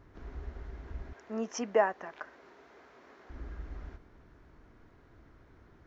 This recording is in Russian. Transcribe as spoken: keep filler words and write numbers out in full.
не тебя так